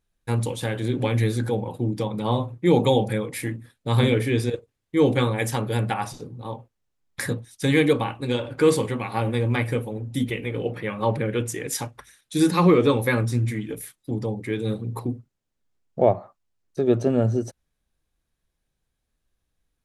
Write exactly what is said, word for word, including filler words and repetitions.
这样走下来，就是完全是跟我们互动。然后因为我跟我朋友去，然后很有嗯趣的是，因为我朋友来唱歌很大声，然后陈轩就把那个歌手就把他的那个麦克风递给那个我朋友，然后我朋友就直接唱，就是他会有这种非常近距离的互动，我觉得真的很酷。哇，这个真的是